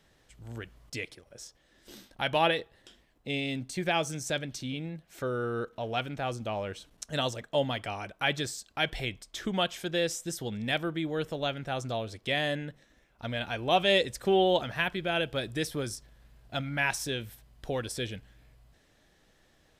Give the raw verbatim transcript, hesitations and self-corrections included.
It's ridiculous. I bought it in two thousand seventeen for eleven thousand dollars. And I was like, oh my God, I just, I paid too much for this. This will never be worth eleven thousand dollars again. I mean, I love it. It's cool. I'm happy about it. But this was a massive, poor decision.